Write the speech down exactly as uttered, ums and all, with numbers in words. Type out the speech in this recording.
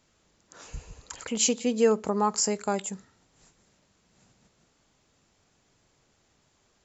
включить видео про макса и катю